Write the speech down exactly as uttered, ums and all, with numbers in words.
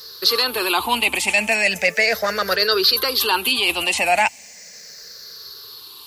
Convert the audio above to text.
Presidente de la Junta y presidente del P P, Juanma Moreno, visita Islantilla, donde se dará